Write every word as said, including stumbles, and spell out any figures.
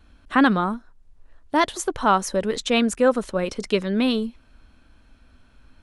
Panama? That was the password which James Gilverthwaite had given me.